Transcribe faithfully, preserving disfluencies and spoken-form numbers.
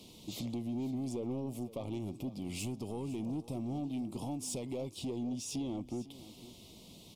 Vous le devinez, nous allons vous parler un peu de jeux de rôle et notamment d'une grande saga qui a initié un peu